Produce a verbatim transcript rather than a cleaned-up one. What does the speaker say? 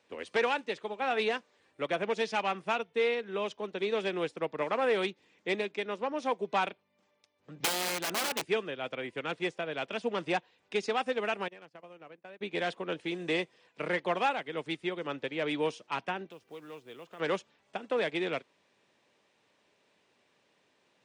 Pero antes, como cada día, lo que hacemos es avanzarte los contenidos de nuestro programa de hoy, en el que nos vamos a ocupar de la nueva edición de la tradicional fiesta de la transhumancia, que se va a celebrar mañana sábado en la Venta de Piqueras, con el fin de recordar aquel oficio que mantenía vivos a tantos pueblos de los Cameros, tanto de aquí de la